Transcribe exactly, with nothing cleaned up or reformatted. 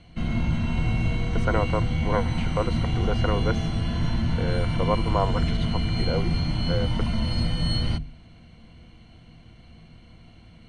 بس انا يعتبر ما رحتش خالص، رحت اولى ثانوي بس. آه، فبرضه ما عملتش صحاب كتير قوي. آه،